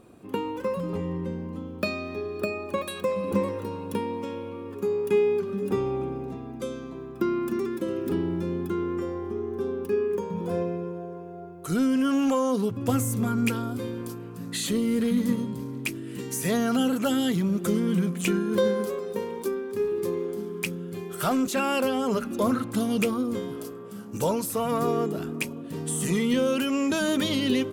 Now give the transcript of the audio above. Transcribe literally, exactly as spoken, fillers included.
Күнүм болуп басманда шерин, сен ар дайым күлүп жүр. Канча аралык ортодо болсо да сүйөрүмдү билип